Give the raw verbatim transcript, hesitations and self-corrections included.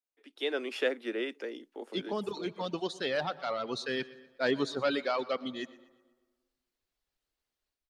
pequena, não enxergo direito, aí, pô, e quando E quando você erra, cara, você, aí você vai ligar o gabinete.